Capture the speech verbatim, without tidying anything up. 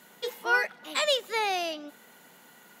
For anything!